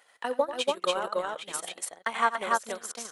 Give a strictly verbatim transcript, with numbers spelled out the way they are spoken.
I want you to go out, go out now, she said. I have no stamp.